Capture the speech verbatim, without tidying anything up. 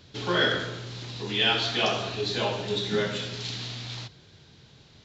Prayer, where we ask God for His help and His direction.